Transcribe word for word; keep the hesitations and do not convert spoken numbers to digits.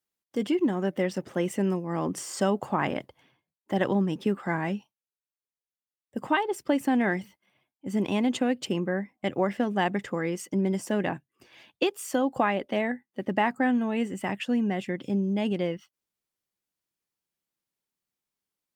Did you know that there's a place in the world so quiet that it will make you cry? The quietest place on Earth is an anechoic chamber at Orfield Laboratories in Minnesota. It's so quiet there that the background noise is actually measured in negative